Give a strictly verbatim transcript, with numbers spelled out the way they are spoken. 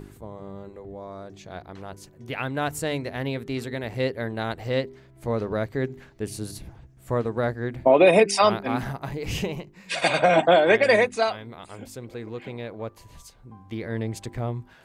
fun to watch. I, I'm not I'm not saying that any of these are gonna hit or not hit. For the record, this is for the record. Oh, they hit something. I, I, I, They're gonna hit something. I'm, I'm simply looking at what the earnings to come.